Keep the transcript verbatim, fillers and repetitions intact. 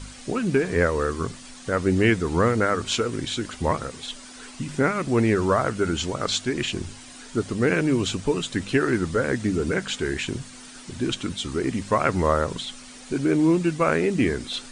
One day, however, having made the run out of seventy-six miles, he found when he arrived at his last station that the man who was supposed to carry the bag to the next station, a distance of eighty-five miles, had been wounded by Indians